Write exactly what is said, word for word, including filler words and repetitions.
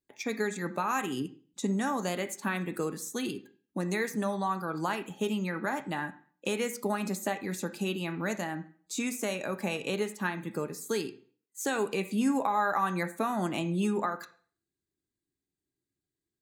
triggers your body to know that it's time to go to sleep. When there's no longer light hitting your retina, it is going to set your circadian rhythm to say, okay, it is time to go to sleep. So if you are on your phone and you are